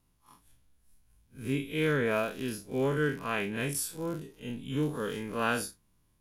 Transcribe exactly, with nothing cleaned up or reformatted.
The area is bordered by Knightswood and Euchre in Glasgow.